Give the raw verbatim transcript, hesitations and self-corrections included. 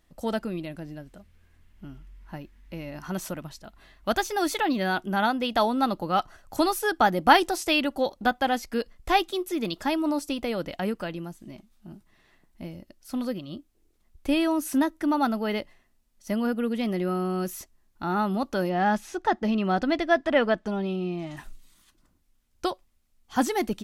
倖田來未みたいな感じになってた。うん。はい。えー、話それました。私の後ろにな並んでいた女の子が、このスーパーでバイトしている子だったらしく、退勤ついでに買い物をしていたようで、あ、よくありますね。うん。えー、その時に、低音スナックママの声で、せんごひゃくろくじゅうえんになります。ああ、もっと安かった日にまとめて買ったらよかったのに。と、初めて来